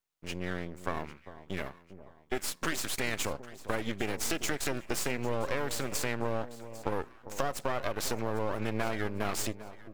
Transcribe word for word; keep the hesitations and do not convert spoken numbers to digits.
engineering from, you know, it's pretty substantial, right? You've been at Citrix at the same role, Ericsson at the same role, or ThoughtSpot at a similar role, and then now you're now seeing